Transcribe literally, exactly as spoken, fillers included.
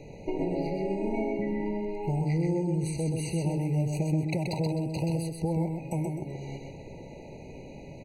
Bonjour, nous sommes sur Aligre F M quatre-vingt-treize point un.